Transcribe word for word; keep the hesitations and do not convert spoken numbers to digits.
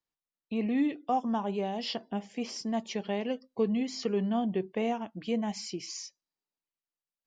Il eut hors mariage un fils naturel connu sous le nom de Père Bienassis.